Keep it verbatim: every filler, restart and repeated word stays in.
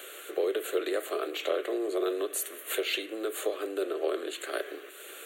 Gebäude für Lehrveranstaltungen, sondern nutzt verschiedene vorhandene Räumlichkeiten.